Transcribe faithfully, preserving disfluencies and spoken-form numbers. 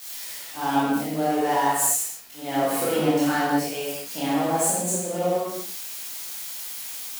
Um, and whether that's, you know, putting in time to take piano lessons in the middle